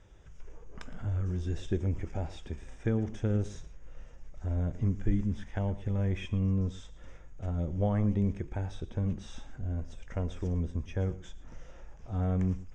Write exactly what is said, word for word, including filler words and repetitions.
uh, resistive and capacitive filters, uh, impedance calculations, uh, winding capacitance, uh, for transformers and chokes. Um,